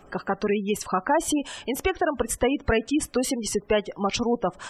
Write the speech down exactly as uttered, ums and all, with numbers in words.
которые есть в Хакасии, инспекторам предстоит пройти сто семьдесят пять маршрутов.